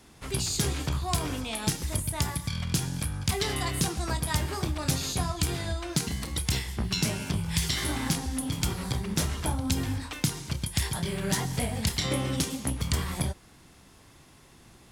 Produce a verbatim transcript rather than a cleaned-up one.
Be sure you call me now, cause I, I look like something like I really wanna show you. Baby, call me on the phone. I'll be right there, baby.